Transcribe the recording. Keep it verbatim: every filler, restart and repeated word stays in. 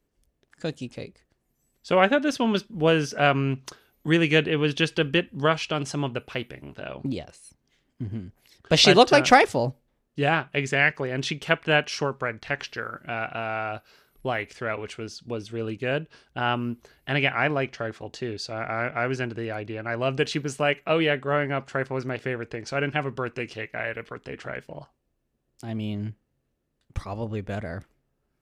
Cookie cake. So I thought this one was, was um, really good. It was just a bit rushed on some of the piping, though. Yes. Mm-hmm. But she but, looked like uh, trifle. Yeah, exactly. And she kept that shortbread texture uh, uh, like throughout, which was was really good. Um, and again, I like trifle too. So I, I was into the idea. And I love that she was like, oh yeah, growing up, trifle was my favorite thing. So I didn't have a birthday cake. I had a birthday trifle. I mean, probably better.